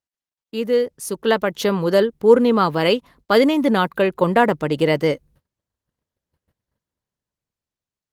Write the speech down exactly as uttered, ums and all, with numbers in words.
இது சுக்ல பட்சம் முதல் பூர்ணிமா வரை பதினைந்து நாட்கள் கொண்டாடப்படுகிறது.